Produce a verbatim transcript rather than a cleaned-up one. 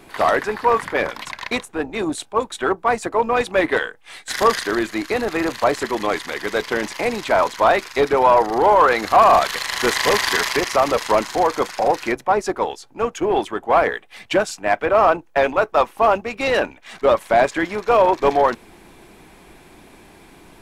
cards, and clothespins. It's the new Spokester Bicycle Noisemaker. Spokester is the innovative bicycle noisemaker that turns any child's bike into a roaring hog. The Spokester fits on the front fork of all kids' bicycles. No tools required. Just snap it on and let the fun begin. The faster you go, the more